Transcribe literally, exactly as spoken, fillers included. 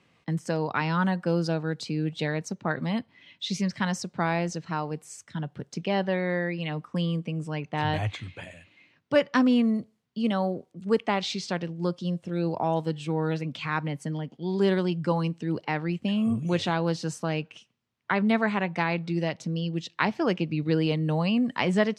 And so Ayana goes over to Jarrett's apartment. She seems kind of surprised of how it's kind of put together, you know, clean, things like that. Natural bad. But I mean, you know, with that, she started looking through all the drawers and cabinets and like literally going through everything, oh, yeah. which I was just like, I've never had a guy do that to me, which I feel like it'd be really annoying. Is that a